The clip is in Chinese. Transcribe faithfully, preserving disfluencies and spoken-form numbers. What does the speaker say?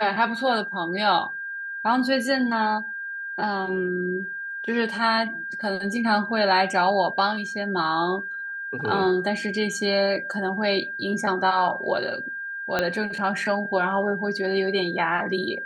对，还不错的朋友。然后最近呢，嗯，就是他可能经常会来找我帮一些忙，嗯哼。嗯，但是这些可能会影响到我的我的正常生活，然后我也会觉得有点压力。